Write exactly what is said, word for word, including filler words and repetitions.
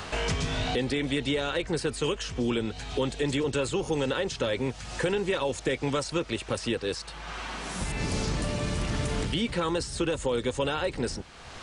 Indem wir die Ereignisse zurückspulen und in die Untersuchungen einsteigen, können wir aufdecken, was wirklich passiert ist. Wie kam es zu der Folge von Ereignissen?